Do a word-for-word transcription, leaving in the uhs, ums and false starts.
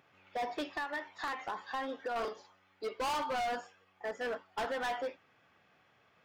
There are two common types of handguns: revolvers and semi-automatic.